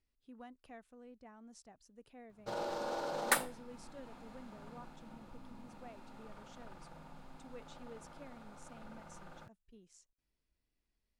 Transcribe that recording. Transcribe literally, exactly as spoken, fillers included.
He went carefully down the steps of the caravan, and Rosalie stood at the window watching him picking his way to the other shows, to which he was carrying the same message of peace.